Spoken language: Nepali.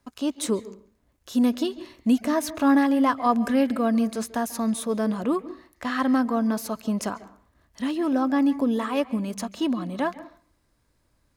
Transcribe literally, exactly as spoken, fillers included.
सचेत छु, किनकि निकास प्रणालीलाई अपग्रेड गर्ने जस्ता संशोधनहरू कारमा गर्न सकिन्छ र यो लगानीको लायक हुनेछ कि भनेर।